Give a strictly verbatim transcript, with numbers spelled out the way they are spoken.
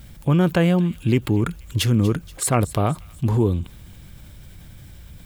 ᱚᱱᱟ ᱛᱟᱭᱚᱢ ᱞᱤᱯᱩᱨ, ᱡᱷᱩᱱᱩᱨ, ᱥᱟᱲᱯᱟ, ᱵᱷᱩᱣᱟᱹᱝ᱾